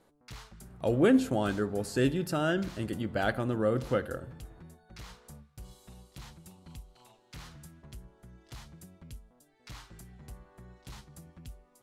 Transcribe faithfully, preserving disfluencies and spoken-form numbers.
A winch winder will save you time and get you back on the road quicker.